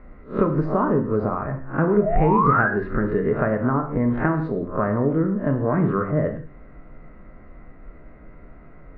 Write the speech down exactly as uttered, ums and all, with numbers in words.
So besotted was I, I would have paid to have this printed if I had not been counseled by an older and wiser head.